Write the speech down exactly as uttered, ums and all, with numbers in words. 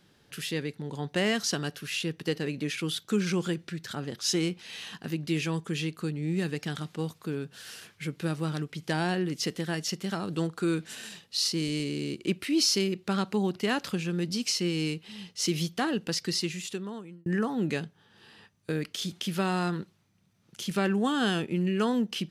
touché avec mon grand-père, ça m'a touché peut-être avec des choses que j'aurais pu traverser, avec des gens que j'ai connus, avec un rapport que je peux avoir à l'hôpital, et cetera, et cetera. Donc, euh, c'est... Et puis, c'est, par rapport au théâtre, je me dis que c'est, c'est vital, parce que c'est justement une langue euh, qui, qui, va, qui va loin, une langue qui